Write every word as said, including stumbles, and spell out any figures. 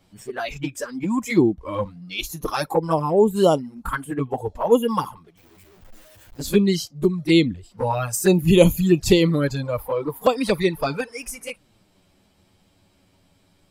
Vielleicht liegt's an YouTube. Ähm, nächste drei kommen nach Hause, dann kannst du eine Woche Pause machen mit YouTube. Das finde ich dumm dämlich. Boah, es sind wieder viele Themen heute in der Folge. Freut mich auf jeden Fall. Wird ein X X X.